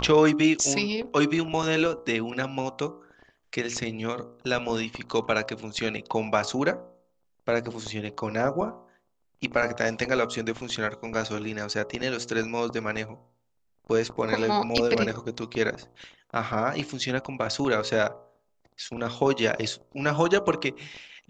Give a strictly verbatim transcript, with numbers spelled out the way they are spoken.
Yo hoy vi un, Sí, hoy vi un modelo de una moto que el señor la modificó para que funcione con basura, para que funcione con agua y para que también tenga la opción de funcionar con gasolina. O sea, tiene los tres modos de manejo. Puedes ponerle el como modo de híbrido. manejo que tú quieras. Ajá, y funciona con basura. O sea, es una joya. Es una joya porque